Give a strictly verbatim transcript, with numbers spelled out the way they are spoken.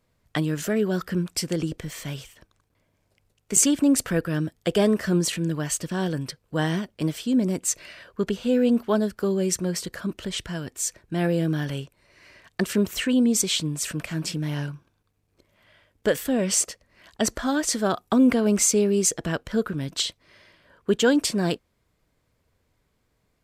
and you're very welcome to The Leap of Faith. This evening's programme again comes from the west of Ireland, where, in a few minutes, we'll be hearing one of Galway's most accomplished poets, Mary O'Malley, and from three musicians from County Mayo. But first, as part of our ongoing series about pilgrimage, we're joined tonight